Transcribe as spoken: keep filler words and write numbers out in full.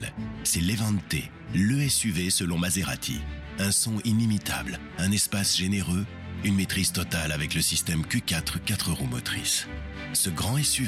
C'est l'Evante, le S U V selon Maserati. Un son inimitable, un espace généreux, une maîtrise totale avec le système Q quatre quatre roues motrices. Ce grand S U V